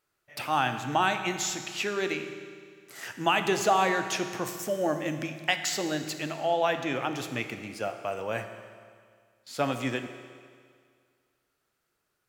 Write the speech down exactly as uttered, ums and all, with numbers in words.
At times, my insecurity, my desire to perform and be excellent in all I do. I'm just making these up, by the way. Some of you that